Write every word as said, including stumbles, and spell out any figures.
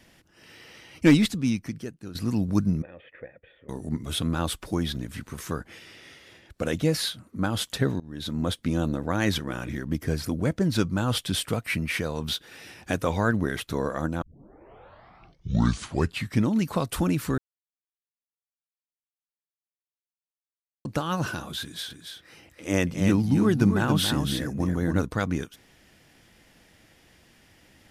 You know, it used to be you could get those little wooden mouse traps, or some mouse poison if you prefer. But I guess mouse terrorism must be on the rise around here, because the weapons of mouse destruction shelves at the hardware store are now with what you can only call twenty-first dollhouses. And, and you lure the mouse, the mouse in there one way or another, probably a